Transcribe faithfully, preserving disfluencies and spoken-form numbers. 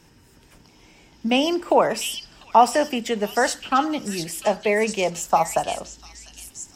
Main Course also featured the first prominent use of Barry Gibb's falsetto.